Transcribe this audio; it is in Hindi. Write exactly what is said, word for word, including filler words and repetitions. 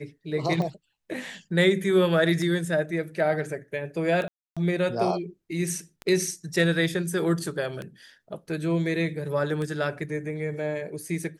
लेकिन हाँ नहीं थी वो हमारी जीवन साथी, अब क्या कर सकते हैं। तो यार अब मेरा तो यार। इस इस जनरेशन से उठ चुका है मन। अब तो जो मेरे घर वाले मुझे ला के दे देंगे मैं उसी से